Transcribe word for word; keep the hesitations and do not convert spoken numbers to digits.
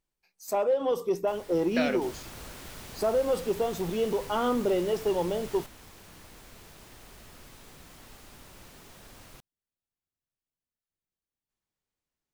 Sabemos que están heridos, claro. Sabemos que están sufriendo hambre en este momento.